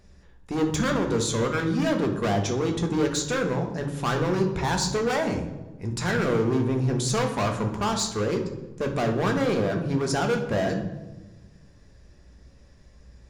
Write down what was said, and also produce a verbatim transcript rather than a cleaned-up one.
The internal disorder yielded gradually to the external and finally passed away, entirely leaving him so far from prostrate that by one A M he was out of bed,